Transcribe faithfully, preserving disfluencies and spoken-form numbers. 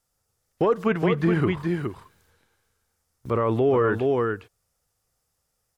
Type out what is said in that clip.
What would we what do? Would we do? But our Lord, but our Lord